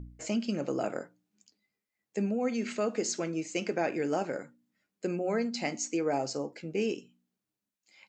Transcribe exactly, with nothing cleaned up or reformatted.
thinking of a lover. The more you focus when you think about your lover, the more intense the arousal can be.